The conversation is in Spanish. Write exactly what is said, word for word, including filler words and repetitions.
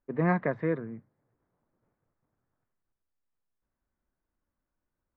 que tengas que hacer.